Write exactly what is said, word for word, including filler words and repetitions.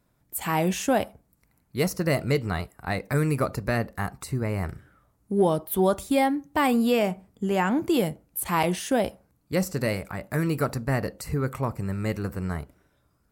才睡。Yesterday at midnight, I only got to bed at two a.m. 我昨天半夜两点才睡。Yesterday, I only got to bed at two o'clock in the middle of the night.